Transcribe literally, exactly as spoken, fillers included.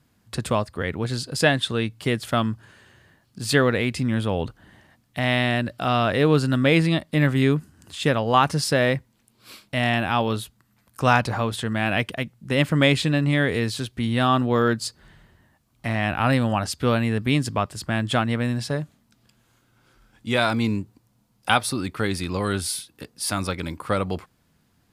to twelfth grade, which is essentially kids from zero to eighteen years old. And uh, it was an amazing interview. She had a lot to say, and I was glad to host her, man. I, I, the information in here is just beyond words, and I don't even want to spill any of the beans about this, man. John, you have anything to say? Yeah, I mean, absolutely crazy. Laura's it sounds like an incredible